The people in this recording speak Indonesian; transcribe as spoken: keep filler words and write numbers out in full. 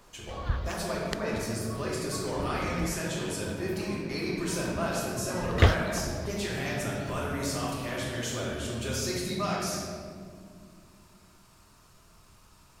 That's why Quince is the place to score high-end essentials at fifty to eighty percent less than similar brands. Get your hands on buttery soft cashmere sweaters from just sixty bucks.